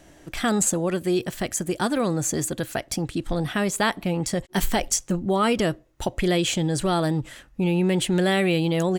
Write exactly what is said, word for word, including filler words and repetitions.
cancer, what are the effects of the other illnesses that are affecting people, and how is that going to affect the wider population as well? And, you know, you mentioned malaria, you know, all